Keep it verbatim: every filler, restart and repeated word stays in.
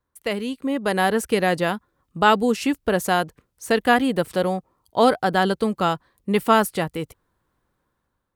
اس تحریک میں بنارس کے راجا بابو شیو پرساد سرکاری دفتروں اور عدالتوں کا نفاذ چاہتے تھے۔